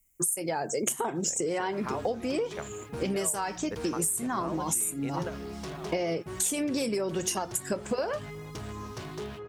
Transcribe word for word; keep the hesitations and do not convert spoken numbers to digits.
size geleceklermişti. Yani o bir e, nezaket bir izin alma aslında. E, kim geliyordu çat kapı?